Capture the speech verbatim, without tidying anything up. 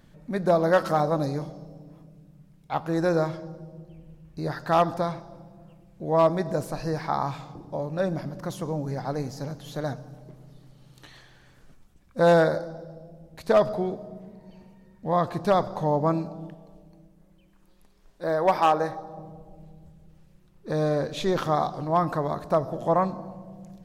midda laga qaadanayo caqiidada iyo ahkaamta waa midda saxiixa ah oo nabi maxamed ka sugan weeyay calayhi salaatu wasalaam ee kitaabku waa kitaab kooban ee waxa leh ee sheekha cinwaanka waa kitaab ku qoran